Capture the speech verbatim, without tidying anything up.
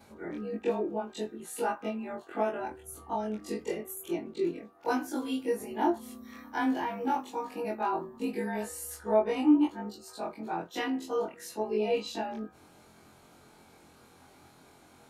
where you don't want to be slapping your products onto dead skin, do you? Once a week is enough, and I'm not talking about vigorous scrubbing, I'm just talking about gentle exfoliation.